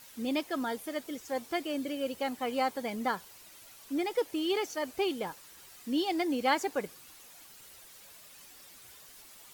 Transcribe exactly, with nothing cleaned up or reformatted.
നിനക്ക് മത്സരത്തിൽ ശ്രദ്ധ കേന്ദ്രീകരിക്കാൻ കഴിയാത്തത് എന്താ? നിനക്ക് തീരെ ശ്രദ്ധയില്ല. നീ എന്നെ നിരാശപ്പെടുത്തി.